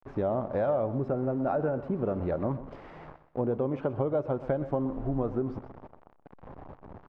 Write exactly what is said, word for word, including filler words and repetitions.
Ja, ja, muss halt eine Alternative dann her, ne? Und der Domi schreibt, Holger ist halt Fan von Homer Simpson.